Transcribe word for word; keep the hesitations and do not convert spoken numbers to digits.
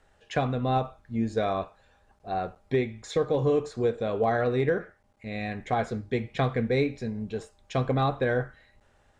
chum them up, use uh, uh, big circle hooks with a wire leader, and try some big chunking baits and just chunk them out there.